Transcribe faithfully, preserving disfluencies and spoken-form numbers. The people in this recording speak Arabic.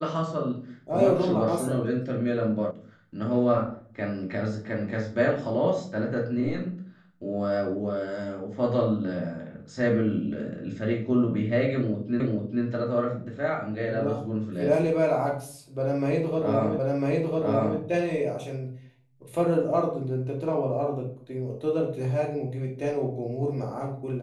ده حصل في ايوه ده ماتش اللي برشلونة حصل. والانتر ميلان برضه، ان هو كان كز كان كسبان خلاص ثلاثة اثنين، و... و... وفضل آه، ساب ال- الفريق كله بيهاجم، واتنين واتنين تلاتة ورا في الدفاع، قام جاي لابس لا، جون في في الاخر. الاهلي بقى العكس، بدل ما يضغط ويجيب اه. بدل ما يضغط ويجيب اه. التاني عشان فرق الارض، انت انت بتلعب على ارضك، ت- تقدر تهاجم وتجيب التاني والجمهور معاك وكل